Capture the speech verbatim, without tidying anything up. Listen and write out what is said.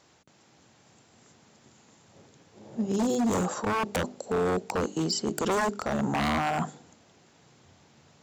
видео фото кукол из игры кальмара